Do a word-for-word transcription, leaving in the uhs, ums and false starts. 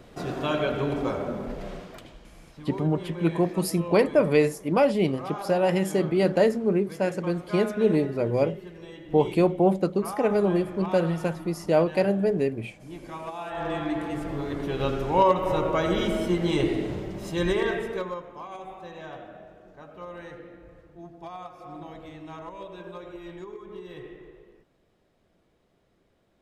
Tipo, multiplicou por cinquenta vezes. Imagina, tipo, se ela recebia dez mil livros, está recebendo quinhentos mil livros agora. Porque o povo tá tudo escrevendo livro com inteligência artificial e querendo vender, bicho. Вселенского пастыря, который упас многие народы, многие люди.